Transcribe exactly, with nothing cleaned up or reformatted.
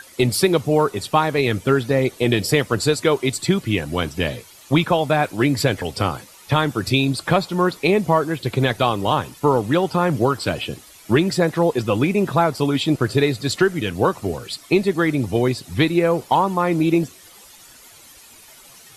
In Singapore, it's five a.m. Thursday, and in San Francisco, it's two p.m. Wednesday. We call that Ring Central Time. Time for teams, customers, and partners to connect online for a real-time work session. Ring Central is the leading cloud solution for today's distributed workforce, integrating voice, video, online meetings,